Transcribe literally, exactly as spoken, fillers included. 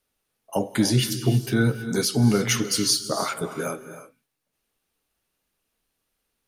auch Gesichtspunkte des Umweltschutzes beachtet werden.